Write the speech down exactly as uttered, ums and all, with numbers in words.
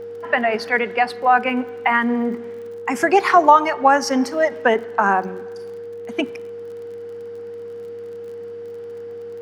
and I started guest blogging, and I forget how long it was into it, but um, I think